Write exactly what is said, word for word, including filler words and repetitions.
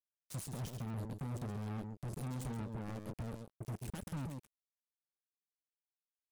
discussion that goes on with anything about the technique